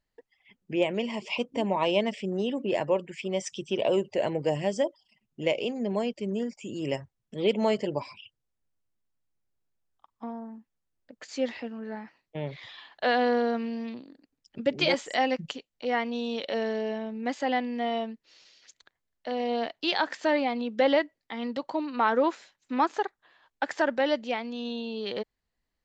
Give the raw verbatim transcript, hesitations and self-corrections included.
بيعملها في حتة معينة في النيل، وبيبقى برضو في ناس كتير قوي بتبقى مجهزة، لأن مية النيل تقيلة غير مية البحر. اه، كتير حلو ده. مم. أم... بدي بس أسألك يعني أه مثلا أه آه، ايه اكثر يعني بلد عندكم معروف في مصر، اكثر بلد يعني